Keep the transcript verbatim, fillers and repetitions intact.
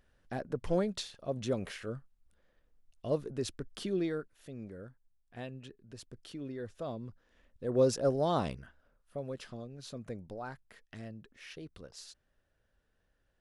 At the point of juncture of this peculiar finger and this peculiar thumb, there was a line from which hung something black and shapeless.